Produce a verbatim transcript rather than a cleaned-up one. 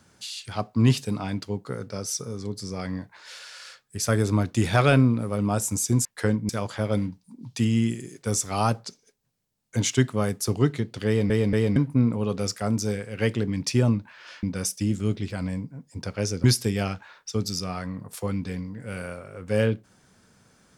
Ich habe nicht den Eindruck, äh, dass, äh, sozusagen, ich sage jetzt mal, die Herren, äh, weil meistens sind's könnten es ja auch Herren, die das Rad ein Stück weit zurückdrehen drehen könnten oder das Ganze reglementieren, dass die wirklich an ein Interesse müsste ja sozusagen von den, äh, Wähl